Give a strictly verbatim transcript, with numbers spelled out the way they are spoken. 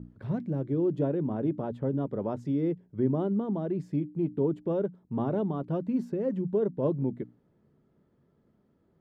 ઘાત લાગ્યો જ્યારે મારી પાછળના પ્રવાસીએ વિમાનમાં મારી સીટની ટોચ પર મારા માથાથી સહેજ ઉપર પગ મૂક્યો.